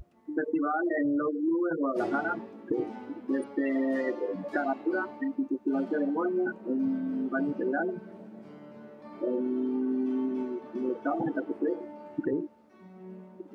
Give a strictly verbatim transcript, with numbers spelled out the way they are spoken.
festival en Love You en Guadalajara, desde Caracura, en su festival Ceremonia, en Baño Integral, en el estado de Catepec. Okay.